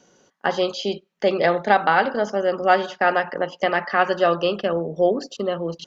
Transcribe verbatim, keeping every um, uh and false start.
A gente tem, é um trabalho que nós fazemos lá, a gente fica na, fica na casa de alguém, que é o host, né, host